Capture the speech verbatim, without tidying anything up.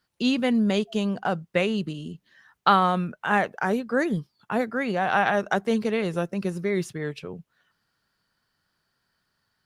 even making a baby. Um, I I agree. I agree. I I I think it is. I think it's very spiritual.